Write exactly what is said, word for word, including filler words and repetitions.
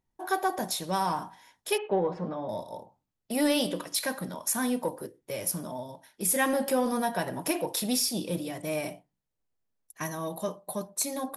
方たちは、結構、その、ユーエーイー とか近くの産油国って、その、イスラム教の中でも結構厳しいエリアで、あの、こ、こっちの